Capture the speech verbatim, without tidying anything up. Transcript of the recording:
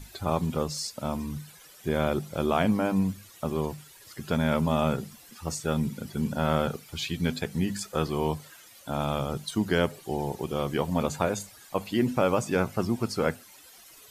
haben, dass ähm, der Lineman, also es gibt dann ja immer fast ja den, äh, verschiedene Techniques, also äh, Two-Gap oder, oder wie auch immer das heißt. Auf jeden Fall, was ich versuche zu er-